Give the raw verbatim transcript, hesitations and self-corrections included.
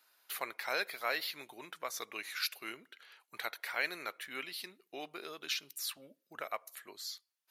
von kalkreichem Grundwasser durchströmt und hat keinen natürlichen oberirdischen Zu- oder Abfluss.